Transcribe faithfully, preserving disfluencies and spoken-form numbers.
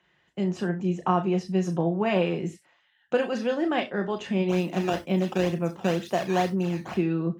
in sort of these obvious, visible ways. But it was really my herbal training and my integrative approach that led me to